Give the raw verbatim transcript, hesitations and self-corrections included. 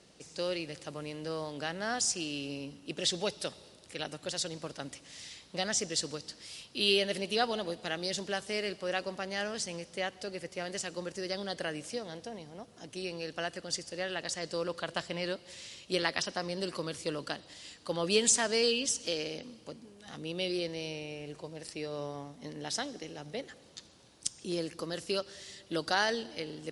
Y le está poniendo ganas y, y presupuesto, que las dos cosas son importantes, ganas y presupuesto. Y en definitiva, bueno, pues para mí es un placer el poder acompañaros en este acto que efectivamente se ha convertido ya en una tradición, Antonio, ¿no? Aquí en el Palacio Consistorial, en la casa de todos los cartageneros y en la casa también del comercio local. Como bien sabéis, eh, pues a mí me viene el comercio en la sangre, en las venas, y el comercio local, el de